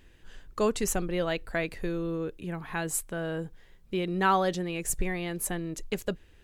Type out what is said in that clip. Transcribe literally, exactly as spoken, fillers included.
go to somebody like Craig who, you know, has the the knowledge and the experience. And if the